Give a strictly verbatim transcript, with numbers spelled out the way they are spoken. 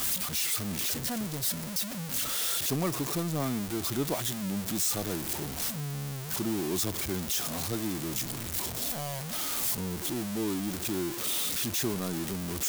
한 십삼 일. 십삼 일 됐습니다. 정말 극한 상황인데 그래도 아직 눈빛 살아있고 음. 그리고 의사표현 정확하게 이루어지고 있고 어, 또 뭐 이렇게 휠체어나 이런 뭐